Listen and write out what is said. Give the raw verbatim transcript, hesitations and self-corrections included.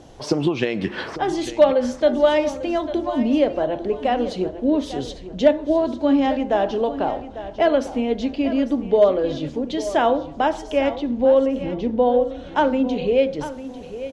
Temos o Geng. As escolas estaduais têm autonomia para aplicar os recursos de acordo com a realidade local. Elas têm adquirido bolas de futsal, basquete, vôlei, handebol, além de redes